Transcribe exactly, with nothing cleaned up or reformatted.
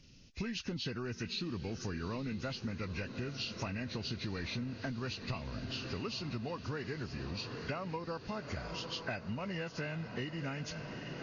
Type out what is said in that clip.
Please consider if it's suitable for your own investment objectives, financial situation, and risk tolerance. To listen to more great interviews, download our podcasts at Money F M eighty-nine.